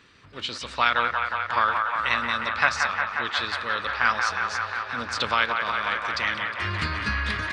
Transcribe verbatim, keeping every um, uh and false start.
which is the flatter part, and then the Pessa, which is where the palace is, and it's divided by the Danube.